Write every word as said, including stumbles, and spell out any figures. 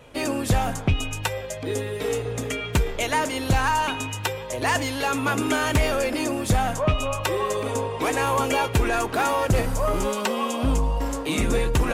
Ela bila, ela bila mama ne weni usha. Wana wanga kula ukaone. Iwe kula